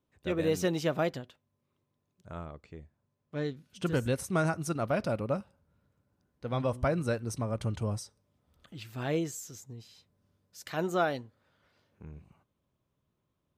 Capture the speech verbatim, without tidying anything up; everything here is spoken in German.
Da ja, aber der ist ja nicht erweitert. Ah, okay. Weil Stimmt, beim letzten Mal hatten sie ihn erweitert, oder? Da waren wir auf beiden Seiten des Marathontors. Ich weiß es nicht. Es kann sein. Hm.